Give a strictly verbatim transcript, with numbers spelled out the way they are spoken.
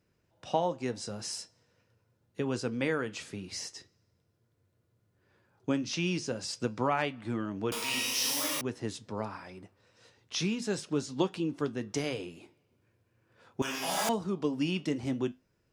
Paul gives us, it was a marriage feast. When Jesus, the bridegroom, would be joined with his bride, Jesus was looking for the day when all who believed in him would